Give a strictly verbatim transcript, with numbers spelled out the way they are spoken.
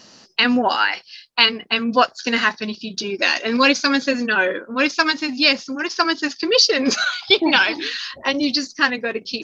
and why, and and what's going to happen if you do that, and what if someone says no, and what if someone says yes, and what if someone says commissions, you know, and you just kind of got to keep